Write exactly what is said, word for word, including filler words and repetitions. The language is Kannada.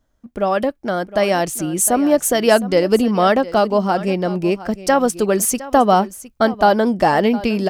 ಪ್ರಾಡಕ್ಟ್‌ನ ತಯಾರ್ಸಿ ಸಮಯಕ್ ಸರ್ಯಾಗ್ ಡೆಲಿವರಿ ಮಾಡಕ್ಕಾಗೋ ಹಾಗೆ ನಮ್ಗೆ ಕಚ್ಚಾ ವಸ್ತುಗಳ್ ಸಿಗ್ತಾವ ಅಂತ ನಂಗ್ ಗ್ಯಾರಂಟಿ ಇಲ್ಲ.